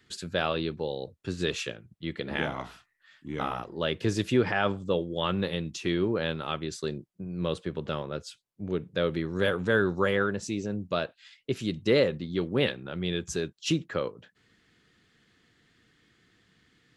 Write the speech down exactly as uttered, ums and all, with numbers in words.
valuable position you can have. Yeah, yeah. Uh, like, because if you have the one and two, and obviously most people don't, that's would that would be rare, very rare in a season, but if you did, you win. I mean, it's a cheat code.